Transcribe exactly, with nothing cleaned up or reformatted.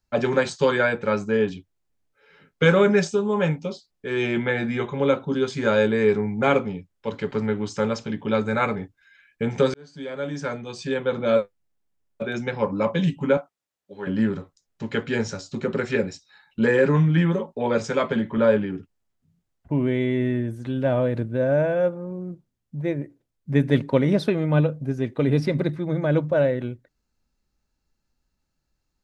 haya una historia detrás de ello. Pero en estos momentos eh, me dio como la curiosidad de leer un Narnia, porque pues me gustan las películas de Narnia. Entonces estoy analizando si en verdad es mejor la película o el libro. ¿Tú qué piensas? ¿Tú qué prefieres? ¿Leer un libro o verse la película del libro? Pues la verdad, de- desde el colegio soy muy malo, desde el colegio siempre fui muy malo para el,